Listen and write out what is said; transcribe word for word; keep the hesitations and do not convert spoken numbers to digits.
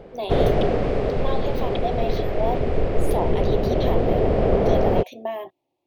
ไหนเล่าให้ฟังได้ไหมคะว่าสองอาทิตย์ที่ผ่านมาเกิดอะไรขึ้นบ้าง